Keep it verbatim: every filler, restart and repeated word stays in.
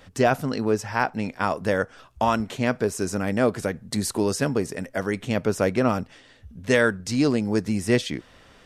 definitely was happening out there on campuses. And I know because I do school assemblies, and every campus I get on, they're dealing with these issues.